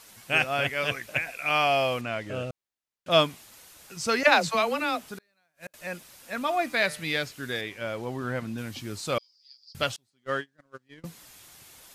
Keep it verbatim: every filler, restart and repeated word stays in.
like, I was like, that, oh, no, I get it. Um, so, yeah, so I went out today, and and, and my wife asked me yesterday uh, while we were having dinner, she goes, so, special cigar you're going to review?